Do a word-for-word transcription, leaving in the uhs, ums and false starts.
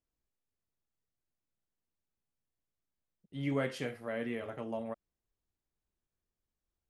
U H F radio, like a long